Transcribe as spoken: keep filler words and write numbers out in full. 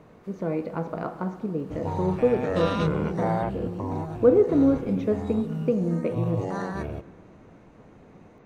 I'm sorry to ask, but I'll ask you later. So we'll go with the first one. Okay. What is the most interesting thing that you have seen?